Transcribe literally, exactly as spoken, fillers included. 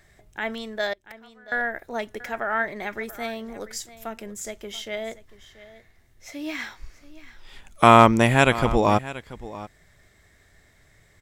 I mean the I mean the like the cover art and everything looks fucking sick as shit. So yeah. So yeah. Um, they had a couple. Um, they had a couple. Op-